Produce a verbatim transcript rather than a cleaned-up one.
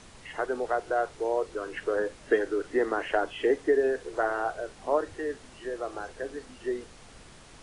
مشهد مقدس با دانشگاه فردوسی مشهد شکل گرفت و پارک ویژه و مرکز ویژه‌ای